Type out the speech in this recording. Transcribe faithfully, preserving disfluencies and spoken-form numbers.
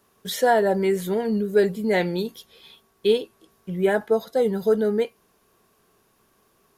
impulsa à la maison une nouvelle dynamique et lui apporta une renommée.